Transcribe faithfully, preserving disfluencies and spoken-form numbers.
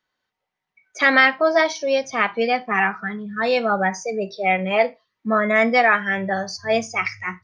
تمرکزش روی تبدیل فراخوانی‌های وابسته به کرنل مانند راه‌اندازهای سخت افزار